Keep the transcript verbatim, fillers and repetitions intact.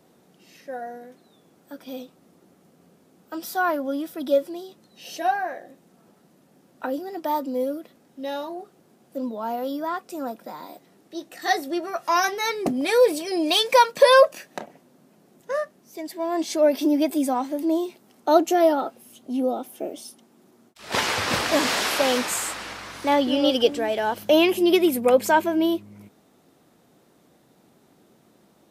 Sure. Okay. I'm sorry, will you forgive me? Sure. Are you in a bad mood? No. Then why are you acting like that? Because we were on the news, you nincompoop! Since we're on shore, can you get these off of me? I'll dry off you off first. Ugh, thanks. Now you You're need welcome. to get dried off. And can you get these ropes off of me?